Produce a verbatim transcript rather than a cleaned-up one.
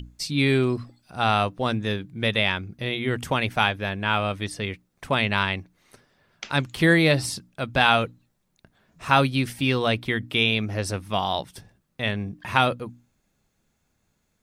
you uh, won the Mid-Am. You were twenty-five then. Now, obviously, you're twenty-nine. I'm curious about how you feel like your game has evolved and how